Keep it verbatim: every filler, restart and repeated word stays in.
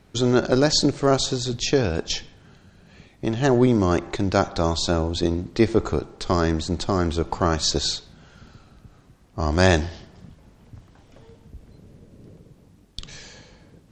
And a lesson for us as a church in how we might conduct ourselves in difficult times and times of crisis. Amen.